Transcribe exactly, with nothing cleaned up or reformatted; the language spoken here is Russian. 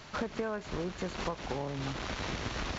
Хотелось выйти спокойно.